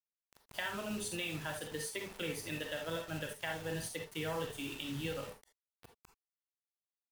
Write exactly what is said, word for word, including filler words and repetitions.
Cameron's name has a distinct place in the development of Calvinistic theology in Europe.